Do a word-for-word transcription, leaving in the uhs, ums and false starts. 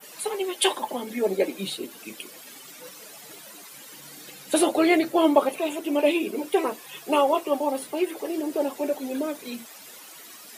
Sasa nimechoka kuambiwa nijali ishe hiki kitu. Sasa ukweli ni kwamba katika hifadhi mada hii nimekutana na watu ambao wanasema hivi, kwa nini mtu anakwenda kwenye mavi